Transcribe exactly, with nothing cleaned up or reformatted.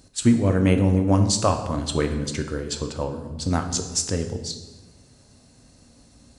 Sweetwater made only one stop on his way to Mister Gray's hotel rooms, and that was at the stables.